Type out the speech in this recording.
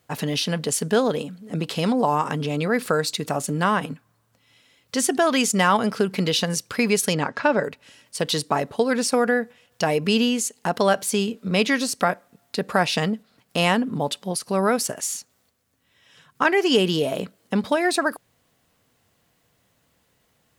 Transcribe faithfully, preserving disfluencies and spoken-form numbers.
definition of disability, and became a law on January first, two thousand nine. Disabilities now include conditions previously not covered, such as bipolar disorder, diabetes, epilepsy, major dispre- depression, and multiple sclerosis. Under the A D A, employers are required